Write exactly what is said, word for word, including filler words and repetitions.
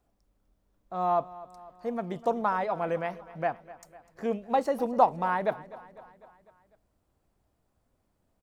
เอ่อให้มันมีต้นไม้ออกมาเลยไหมแบบคือไม่ใช่ซุ้มดอกไม้แบบ